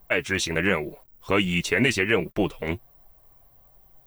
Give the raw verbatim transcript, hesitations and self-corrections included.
在执行的任务和以前那些任务不同。